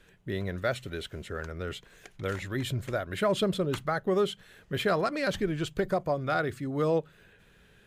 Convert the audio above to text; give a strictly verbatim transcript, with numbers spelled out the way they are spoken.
being invested is concerned, and there's there's reason for that. Michelle Simpson is back with us. Michelle, let me ask you to just pick up on that, if you will.